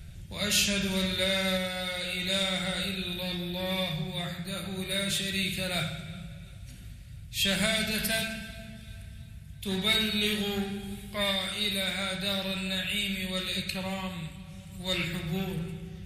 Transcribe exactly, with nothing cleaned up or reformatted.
وأشهد أن لا إله إلا الله وحده لا شريك له شهادة تبلغ قائلها دار النعيم والإكرام والحبور